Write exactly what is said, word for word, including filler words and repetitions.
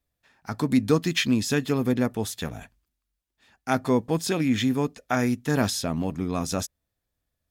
Ako by dotyčný sedel vedľa postele. Ako po celý život aj teraz sa modlila za